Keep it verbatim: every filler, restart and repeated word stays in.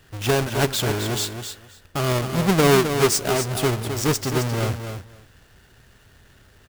Gen Xers, um, even though this album sort of existed in the